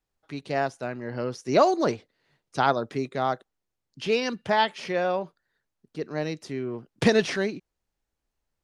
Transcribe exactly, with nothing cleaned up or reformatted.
P-Cast. I'm your host, the only Tyler Peacock. Jam-packed show. Getting ready to penetrate